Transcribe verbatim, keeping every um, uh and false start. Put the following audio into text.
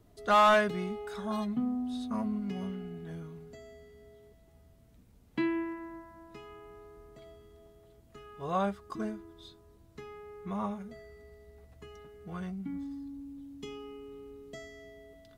I become someone new. Well, I've clipped my wings.